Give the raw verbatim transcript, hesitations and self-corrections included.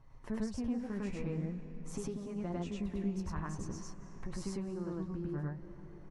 First came the fur trader, seeking adventure through these passes, pursuing the little beaver.